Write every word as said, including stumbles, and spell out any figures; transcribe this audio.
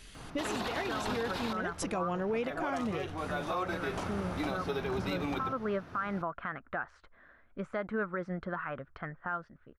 Missus Berry was here a few minutes ago on her way to Carmody. What I did was I loaded it, you know, so that it was even with the... Probably of fine volcanic dust. Is said to have risen to the height of ten thousand feet.